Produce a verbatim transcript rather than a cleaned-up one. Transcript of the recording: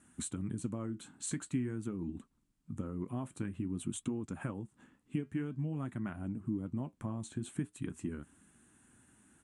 Livingstone is about sixty years old, though after he was restored to health, he appeared more like a man who had not passed his fiftieth year.